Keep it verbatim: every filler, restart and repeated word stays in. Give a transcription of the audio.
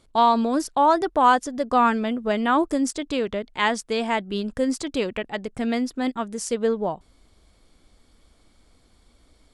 Almost all the parts of the government were now constituted as they had been constituted at the commencement of the Civil War.